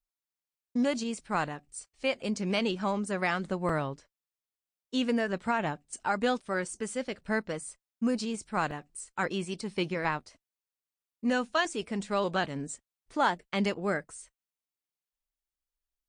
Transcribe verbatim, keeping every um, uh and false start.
Muji's products fit into many homes around the world. Even though the products are built for a specific purpose, Muji's products are easy to figure out. No fussy control buttons, plug and it works.